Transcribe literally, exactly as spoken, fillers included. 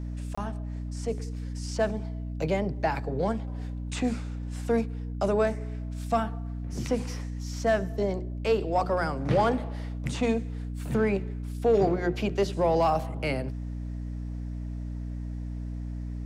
five, six, seven. Again, back. One, two, three. Other way. Five, six, seven, eight. Walk around. One, two, three, four. We repeat this roll off and